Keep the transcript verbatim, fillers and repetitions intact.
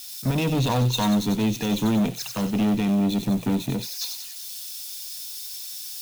Many of his old songs are these days remixed by video game music enthusiasts.